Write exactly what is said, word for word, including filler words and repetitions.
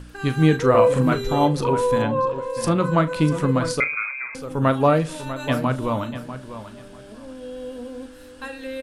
Give me a draught from my palms, O Finn, son of my king, from my son, for my life and my dwelling.